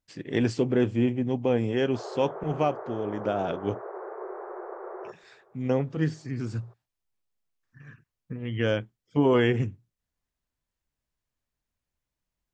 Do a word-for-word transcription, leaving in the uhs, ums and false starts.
Ele sobrevive no banheiro só com o vapor ali da água. Não precisa. Amiga, foi.